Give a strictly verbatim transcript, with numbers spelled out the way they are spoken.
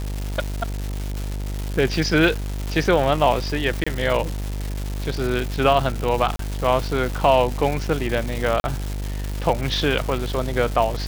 对，其实其实我们老师也并没有就是指导很多吧，主要是靠公司里的那个同事或者说那个导师